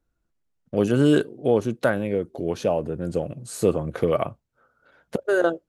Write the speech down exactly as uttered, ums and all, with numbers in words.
我就是我有去带那个国小的那种社团课啊，但是呢，